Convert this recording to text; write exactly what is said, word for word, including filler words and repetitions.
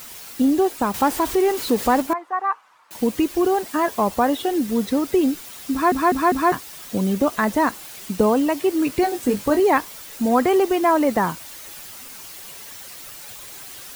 ᱤᱧ ᱫᱚ ᱥᱟᱯᱷᱟᱥᱟᱯᱷᱤ ᱨᱮᱱ ᱥᱩᱯᱟᱨᱵᱷᱟᱭᱡᱟᱨᱟᱜ ᱠᱷᱩᱛᱤᱯᱩᱨᱩᱱ ᱟᱨ ᱚᱯᱟᱨᱮᱥᱚᱱ ᱵᱩᱡᱷᱟᱹᱣ ᱛᱤᱧ ᱵᱷᱟᱲ ᱵᱷᱟᱲ ᱵᱷᱟᱲ ᱵᱷᱟᱲ ᱩᱱᱤ ᱫᱚ ᱟᱡᱟᱜ ᱫᱚᱞ ᱞᱟᱹᱜᱤᱫ ᱢᱤᱫᱴᱟᱝ ᱥᱤᱨᱯᱟᱹ ᱨᱮᱭᱟᱜ ᱢᱚᱰᱮᱞᱮ ᱵᱮᱱᱟᱣ ᱞᱮᱫᱟ ᱾